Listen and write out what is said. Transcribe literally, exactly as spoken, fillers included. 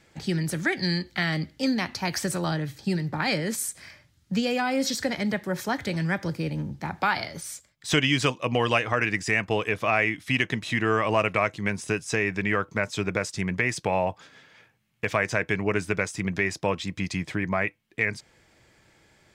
humans have written, and in that text there's a lot of human bias, the A I is just going to end up reflecting and replicating that bias. So to use a, a more lighthearted example, if I feed a computer a lot of documents that say the New York Mets are the best team in baseball, if I type in what is the best team in baseball, G P T three might answer